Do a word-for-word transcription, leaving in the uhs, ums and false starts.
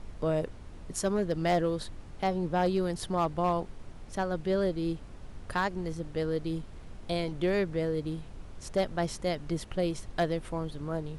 or some of the metals having value in small bulk, salability, cognizability, and durability step by step displaced other forms of money.